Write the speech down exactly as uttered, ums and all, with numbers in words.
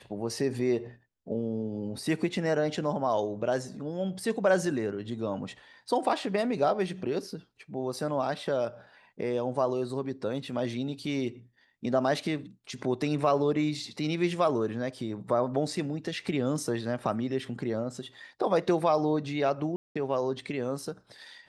Tipo, você vê um circo itinerante normal, o Brasi- um circo brasileiro, digamos. São faixas bem amigáveis de preço. Tipo, você não acha é, um valor exorbitante. Imagine que, ainda mais que, tipo, tem valores, tem níveis de valores, né? Que vai- vão ser muitas crianças, né? Famílias com crianças. Então vai ter o valor de adulto, ter o valor de criança.